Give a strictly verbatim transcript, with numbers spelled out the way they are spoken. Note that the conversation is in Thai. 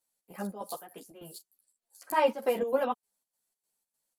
ทำตัวปกติดี ใครจะไปรู้เลยว่า